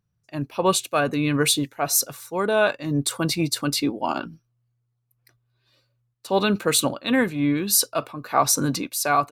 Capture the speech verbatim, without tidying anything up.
and published by the University Press of Florida in twenty twenty-one. Told in personal interviews, A Punk House in the Deep South